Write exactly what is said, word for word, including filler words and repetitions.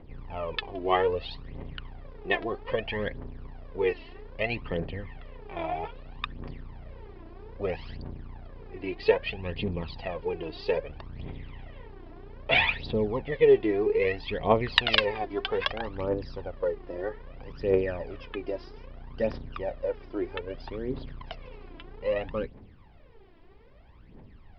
um, a wireless network printer with any printer, uh, with the exception that you must have Windows seven. So what you're going to do is you're obviously going to have your printer. Mine is set up right there. It's a uh, H P Desk DeskJet F three hundred series, and but it